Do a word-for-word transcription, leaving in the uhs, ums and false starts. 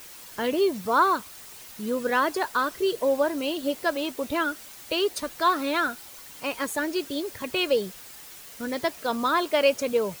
अड़े वाह, युवराज आख़िरी ओवर में हिक ॿिए पुठियां टे छक्का हयां ऐं असांजी टीम खटे वेई। हुन त कमाल करे छॾियो।